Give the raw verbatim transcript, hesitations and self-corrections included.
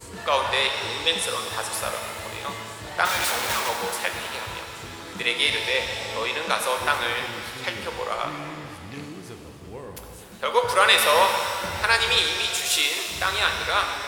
가운데 용맹스러운 다섯 사람은 뭐예요? 땅을 정탐하고 살피게 하며 그들에게 이르되 너희는 가서 땅을 살펴보라. 결국 불안해서 하나님이 이미 주신 땅이 아니라